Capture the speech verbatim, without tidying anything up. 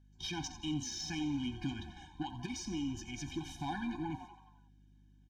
just insanely good. What this means is if you're firing at one of